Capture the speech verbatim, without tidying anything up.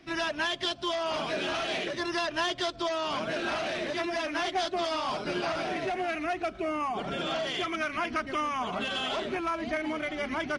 జగన్ గారి నాయకత్వం, జగన్ గారి నాయకత్వం, జగన్ గారి నాయకత్వం, జగన్ గారి నాయకత్వం, జగన్ గారి నాయకత్వం, జగన్మోహన్ రెడ్డి గారి నాయకత్వం.